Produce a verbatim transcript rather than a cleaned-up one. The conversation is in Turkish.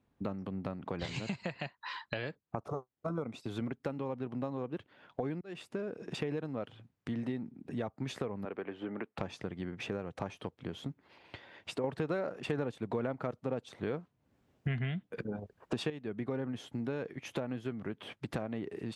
bundan golemler. Evet. Hatırlamıyorum işte Zümrüt'ten de olabilir, bundan da olabilir. Oyunda işte şeylerin var. Bildiğin yapmışlar onları böyle zümrüt taşları gibi bir şeyler var. Taş topluyorsun. İşte ortada şeyler açılıyor. Golem kartları açılıyor. Hı hı. Ee, işte şey diyor, bir golemin üstünde üç tane zümrüt, bir tane